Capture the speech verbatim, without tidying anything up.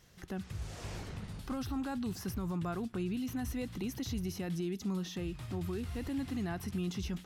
В прошлом году в Сосновом Бору появились на свет триста шестьдесят девять малышей. Увы, это на тринадцать меньше, чем в